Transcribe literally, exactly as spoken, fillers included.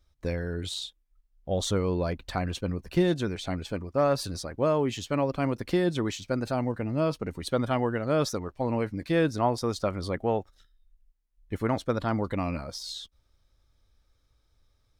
there's also like time to spend with the kids, or there's time to spend with us. And it's like, well, we should spend all the time with the kids, or we should spend the time working on us. But if we spend the time working on us, then we're pulling away from the kids and all this other stuff. And it's like, well, if we don't spend the time working on us,